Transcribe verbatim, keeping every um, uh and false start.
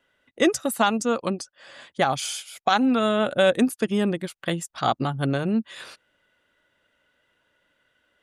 interessante und ja, spannende, äh, inspirierende Gesprächspartnerinnen.